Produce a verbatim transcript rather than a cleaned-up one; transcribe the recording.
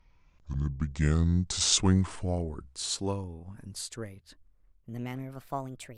and it began to swing forward, slow and straight, in the manner of a falling tree.